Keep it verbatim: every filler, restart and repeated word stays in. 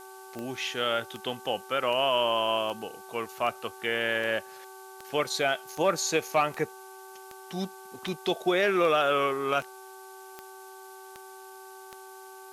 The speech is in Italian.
push e tutto un po', però boh, col fatto che forse, forse fa anche tut, tutto quello la, la